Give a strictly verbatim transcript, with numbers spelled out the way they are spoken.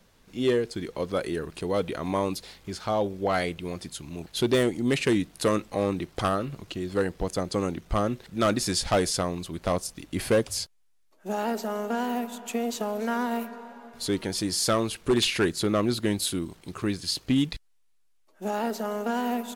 ear to the other ear, okay, while the amount is how wide you want it to move. So then you make sure you turn on the pan, okay, it's very important, turn on the pan. Now this is how it sounds without the effects. Vibes on vibes, drinks all night. So you can see it sounds pretty straight. So now I'm just going to increase the speed. Vibes on vibes.